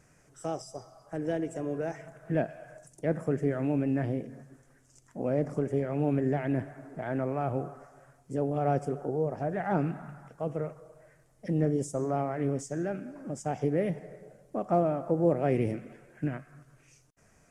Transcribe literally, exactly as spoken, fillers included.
خاصة، هل ذلك مباح؟ لا، يدخل في عموم النهي ويدخل في عموم اللعنة، لعن الله زوارات القبور، هذا عام، قبر النبي صلى الله عليه وسلم وصاحبيه وقبور غيرهم. نعم.